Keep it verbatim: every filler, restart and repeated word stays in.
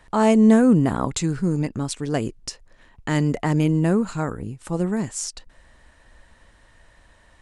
I know now to whom it must relate, and am in no hurry for the rest.